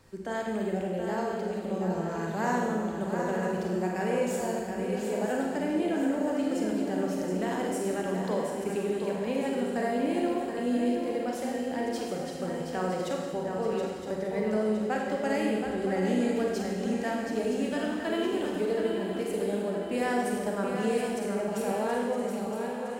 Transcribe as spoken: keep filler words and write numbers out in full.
Nos llevaron el auto, dijo, no nos agarraron, nos colocaron la pistola en la cabeza, se llevaron los carabineros, luego dijo, se nos quitaron los celulares, se llevaron todo. Así que yo llamé a los carabineros y este, le pasé al, al chico, el chico en estado de shock, obvio, fue tremendo impacto para ellos, una niña igual chiquitita, y ahí llegaron los carabineros. Yo le pregunté si lo habían golpeado, si estaban bien, si no había pasado algo.